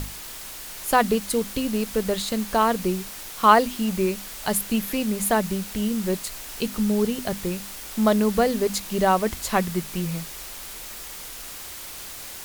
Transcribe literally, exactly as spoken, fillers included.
ਸਾਡੇ ਚੋਟੀ ਦੇ ਪ੍ਰਦਰਸ਼ਨਕਾਰ ਦੇ ਹਾਲ ਹੀ ਦੇ ਅਸਤੀਫੇ ਨੇ ਸਾਡੀ ਟੀਮ ਵਿੱਚ ਇੱਕ ਮੋਰੀ ਅਤੇ ਮਨੋਬਲ ਵਿੱਚ ਗਿਰਾਵਟ ਛੱਡ ਦਿੱਤੀ ਹੈ।